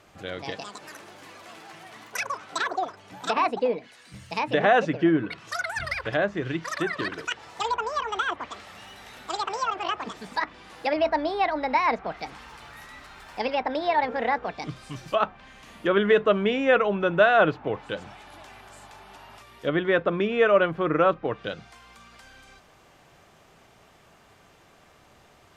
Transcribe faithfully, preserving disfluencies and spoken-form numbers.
Det är okej. Okay. Det här ser kul ut. Det här ser, det här ser kul ut. Det här ser riktigt kul ut. Jag vill veta mer om den där sporten. Jag vill veta mer om den förra sporten. Va? Jag vill veta mer om den där sporten. Jag vill veta mer av den förra sporten.